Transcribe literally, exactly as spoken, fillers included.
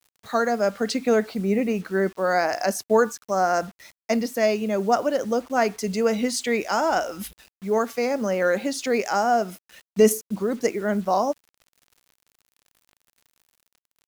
part of a particular community group or a, a sports club, and to say, you know, what would it look like to do a history of your family or a history of this group that you're involved